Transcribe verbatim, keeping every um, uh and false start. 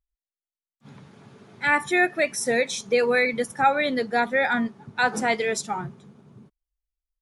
After a quick search, they were discovered in the gutter on outside the restaurant.